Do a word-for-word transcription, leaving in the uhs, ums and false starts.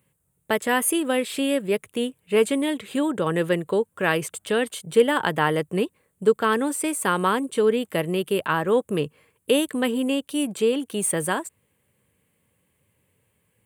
पचासी वर्षीय व्यक्ति रेजिनाल्ड ह्यू डॉनोवन को क्राइस्टचर्च जिला अदालत ने दुकानों से सामान चोरी करने के आरोप में एक महीने की जेल की सज़ा